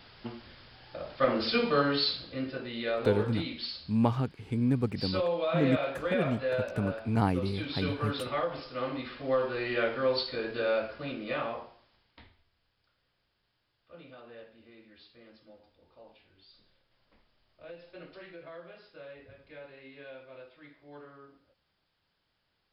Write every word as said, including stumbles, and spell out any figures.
from the supers into the uh, lower deeps. Mahak hingnabagidamak numit kharani khatamak ngaire haina supers and harvested them before the uh, girls could uh, clean me out. Funny how that behavior spans multiple cultures. Uh, it's been a pretty good harvest. I, I've got a uh, about a three quarter